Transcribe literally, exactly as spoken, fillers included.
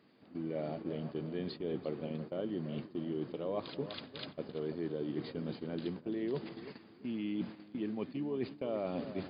La, la Intendencia Departamental y el Ministerio de Trabajo a través de la Dirección Nacional de Empleo y, y el motivo de esta, de esta